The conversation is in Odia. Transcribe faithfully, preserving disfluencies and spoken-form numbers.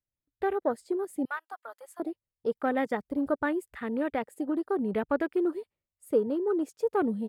ଉତ୍ତର ପଶ୍ଚିମ ସୀମାନ୍ତ ପ୍ରଦେଶରେ ଏକଲା ଯାତ୍ରୀଙ୍କ ପାଇଁ ସ୍ଥାନୀୟ ଟ୍ୟାକ୍ସିଗୁଡ଼ିକ ନିରାପଦ କି ନୁହେଁ, ସେ ନେଇ ମୁଁ ନିଶ୍ଚିତ ନୁହେଁ।